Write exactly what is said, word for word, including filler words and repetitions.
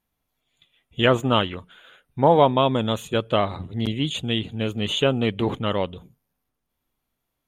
Я знаю: мова мамина свята, в ній вічний, незнищенний дух народу.